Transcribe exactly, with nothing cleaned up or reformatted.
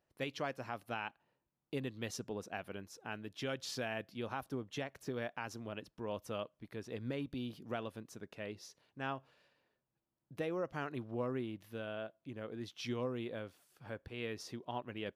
They tried to have that inadmissible as evidence, and the judge said you'll have to object to it as and when it's brought up because it may be relevant to the case. Now, they were apparently worried that, you know, this jury of her peers who aren't really